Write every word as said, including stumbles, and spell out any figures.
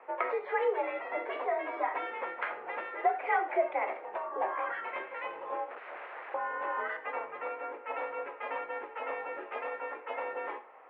After twenty minutes, the pizza is done. Look how good that looks.